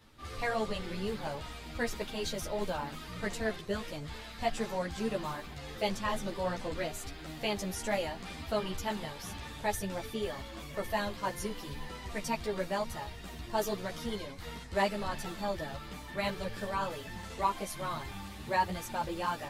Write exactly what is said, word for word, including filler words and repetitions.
Harrowwing Ryuho, Perspicacious Oldar, Perturbed Bilkin, Petrivore Judamar, Phantasmagorical Wrist, Phantom Straya, Phony Temnos, Pressing Raphael, Profound Hadzuki, Protector Revelta, Puzzled Rakinu, Ragama Tempeldo, Rambler Karali, Raucous Ron, Ravenous Baba Yaga,